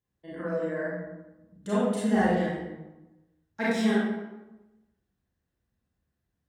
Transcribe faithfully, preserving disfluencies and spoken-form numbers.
earlier. Don't do that again. I can't.